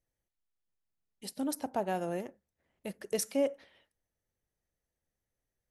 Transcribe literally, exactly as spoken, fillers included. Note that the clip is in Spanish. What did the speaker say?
Esto no está pagado, ¿eh? Es, es que